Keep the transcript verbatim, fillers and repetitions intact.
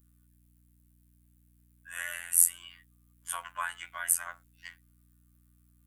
É, sim. Só por parte de pai, sabe?